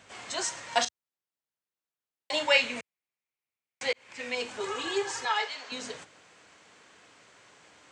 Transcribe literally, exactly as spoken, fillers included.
just a any way you use it to make the leaves. Now I didn't use it